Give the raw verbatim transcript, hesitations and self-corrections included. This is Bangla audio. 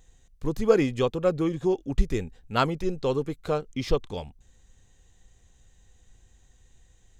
প্রতিবারই যতটা দৈর্ঘ্য উঠিতেন নামিতেন তদপেক্ষা ঈষৎ কম